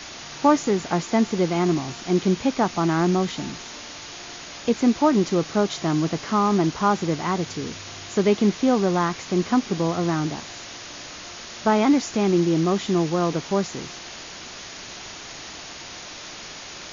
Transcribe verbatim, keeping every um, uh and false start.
Horses are sensitive animals and can pick up on our emotions. It's important to approach them with a calm and positive attitude, so they can feel relaxed and comfortable around us. By understanding the emotional world of horses,